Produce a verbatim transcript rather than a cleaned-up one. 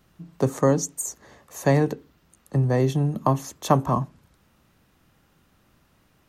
the First's failed invasion of Champa.